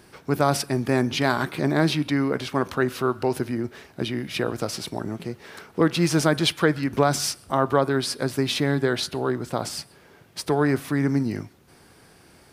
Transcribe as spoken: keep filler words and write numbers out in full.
with us, and then Jack. And as you do, I just want to pray for both of you as you share with us this morning, okay? Lord Jesus, I just pray that you bless our brothers as they share their story with us, story of freedom in you.